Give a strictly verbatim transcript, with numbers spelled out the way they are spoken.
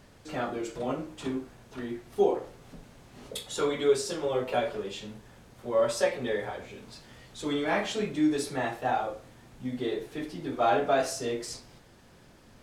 count, there's one, two, three, four. So we do a similar calculation for our secondary hydrogens. So when you actually do this math out, you get fifty divided by six